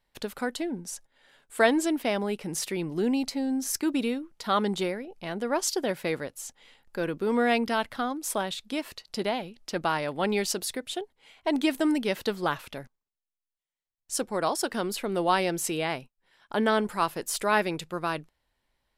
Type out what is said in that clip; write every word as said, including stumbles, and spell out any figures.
of cartoons. Friends and family can stream Looney Tunes, Scooby-Doo, Tom and Jerry, and the rest of their favorites. Go to boomerang.com slash gift today to buy a one-year subscription and give them the gift of laughter. Support also comes from the Y M C A, a nonprofit striving to provide